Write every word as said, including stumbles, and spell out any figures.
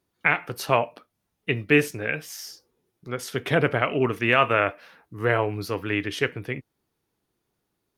at the top in business, let's forget about all of the other realms of leadership and think